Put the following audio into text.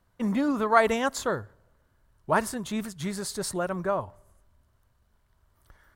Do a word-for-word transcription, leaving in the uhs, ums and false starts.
They knew the right answer. Why doesn't Jesus, Jesus just let them go?